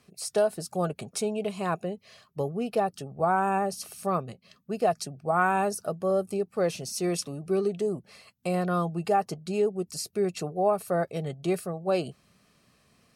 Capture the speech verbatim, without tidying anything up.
stuff is going to continue to happen, but we got to rise from it. We got to rise above the oppression. Seriously, we really do. And um, we got to deal with the spiritual warfare in a different way.